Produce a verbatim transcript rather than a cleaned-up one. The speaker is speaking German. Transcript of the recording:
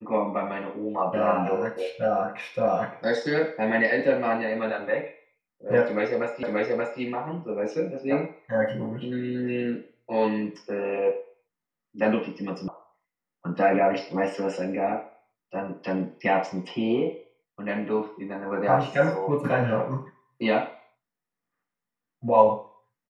gekommen, weil meine Oma bleiben durfte. Stark, stark. Weißt du, weil meine Eltern waren ja immer dann weg. Ja. Du weißt ja, was die, du weißt ja, was die machen, so weißt du, deswegen. Ja, klar. Und äh, dann durfte ich die mal zu machen. Und da gab ich, weißt du, was dann gab? Dann, dann gab es einen Tee und dann durfte ich dann aber der. Darf ich ganz so kurz reinhaken? Ja. Wow.